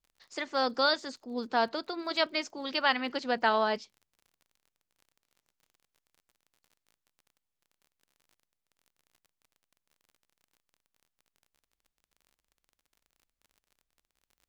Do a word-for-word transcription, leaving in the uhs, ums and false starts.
सिर्फ़ girls school था, तो तुम मुझे अपने स्कूल के बारे में कुछ बताओ आज।